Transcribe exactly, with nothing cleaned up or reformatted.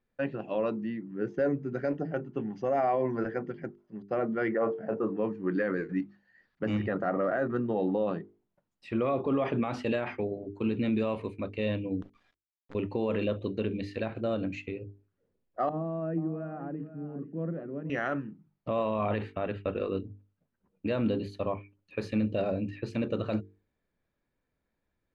لك الحوارات دي، بس انا انت دخلت في حته المصارعه، اول ما دخلت في حته المصارعه دماغي جابت في حته بابجي واللعبه دي. بس مم. كانت على الروقان منه والله. مش اللي هو كل واحد معاه سلاح وكل اتنين بيقفوا في مكان و... والكور اللي هي بتضرب من السلاح ده، ولا مش هي؟ اه ايوه عارف، نور كور الالوان يا عم. اه، عارف عارف الرياضة دي. جامدة دي الصراحة، تحس ان انت انت تحس ان انت دخلت